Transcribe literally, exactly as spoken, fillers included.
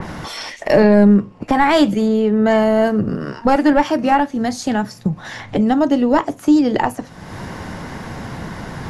أم، كان عادي، ما برضو الواحد بيعرف يمشي نفسه. انما دلوقتي للأسف